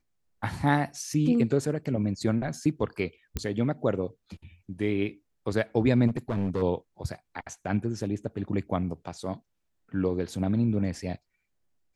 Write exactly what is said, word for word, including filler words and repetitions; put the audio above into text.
Ajá, sí, Sí. entonces ahora que lo mencionas, sí, porque, o sea, yo me acuerdo de, o sea, obviamente cuando, o sea, hasta antes de salir esta película y cuando pasó lo del tsunami en Indonesia,